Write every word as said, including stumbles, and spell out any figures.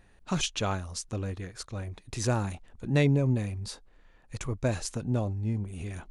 "Hush, Giles," the lady exclaimed. "It is I, but name no names. It were best that none knew me here."